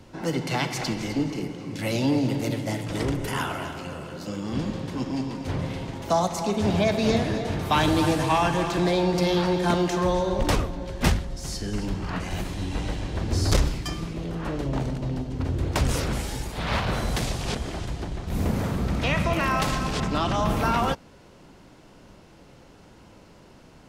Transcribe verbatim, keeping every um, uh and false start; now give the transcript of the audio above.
But it taxed you, didn't it? Drained a bit of that willpower of yours, hmm? Thoughts getting heavier? Finding it harder to maintain control? Soon that ends. Careful now. It's not all flowers.